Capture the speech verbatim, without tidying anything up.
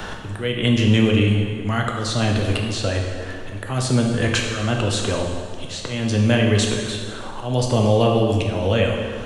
With great ingenuity, remarkable scientific insight, and consummate experimental skill, he stands in many respects almost on the level of Galileo.